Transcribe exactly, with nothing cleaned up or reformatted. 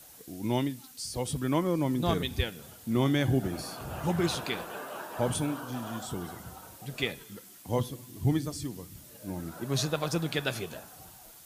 O nome, só o sobrenome ou o nome inteiro? Nome inteiro. Nome é Rubens. Rubens o quê? Robson de, de Souza. Do quê? Robson, Rubens da Silva, nome. E você tá fazendo o que da vida?